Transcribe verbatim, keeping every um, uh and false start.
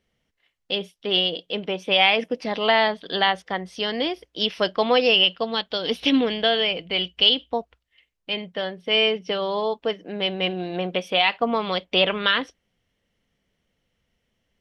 este, empecé a escuchar las, las canciones y fue como llegué como a todo este mundo de, del K-pop. Entonces yo pues me, me, me empecé a como meter más